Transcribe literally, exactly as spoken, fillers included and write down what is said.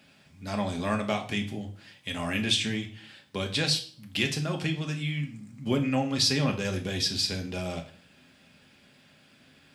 not only learn about people in our industry, but just get to know people that you wouldn't normally see on a daily basis. And uh,